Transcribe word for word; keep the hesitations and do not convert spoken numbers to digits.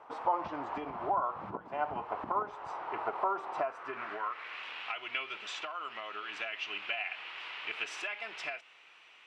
those functions didn't work, for example, if the first if the first test didn't work, I would know that the starter motor is actually bad. If the second test